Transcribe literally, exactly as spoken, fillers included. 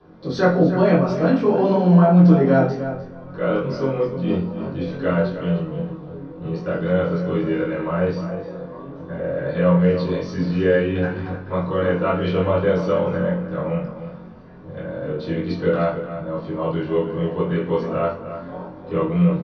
Então você acompanha bastante ou não, não é muito ligado? Cara, eu não sou muito de, de ficar tipo, em, em Instagram, essas coiseiras, né? Mas é, realmente esses dias aí uma cornetada me chamou a atenção, né? Então é, eu tive que esperar, né, o final do jogo para eu poder postar que algum